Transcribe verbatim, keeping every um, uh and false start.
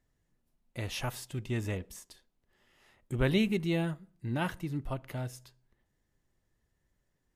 erschaffst du dir selbst. Überlege dir nach diesem Podcast,